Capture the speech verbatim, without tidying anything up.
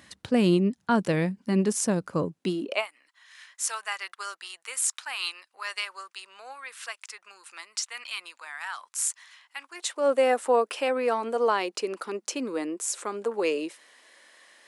plane other than the circle B N, so that it will be this plane where there will be more reflected movement than anywhere else, and which will therefore carry on the light in continuance from the wave.